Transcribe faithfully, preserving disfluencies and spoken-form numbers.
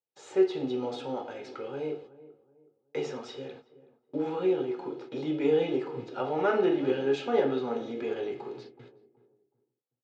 C'est une dimension à explorer essentielle. Ouvrir l'écoute, libérer l'écoute. Avant même de libérer le chemin, il y a besoin de libérer l'écoute.